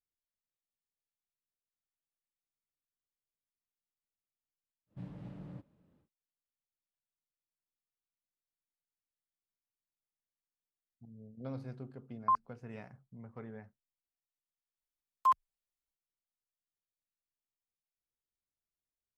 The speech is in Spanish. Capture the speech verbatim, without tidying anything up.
Mm, No, no sé, ¿tú qué opinas? ¿Cuál sería mejor idea?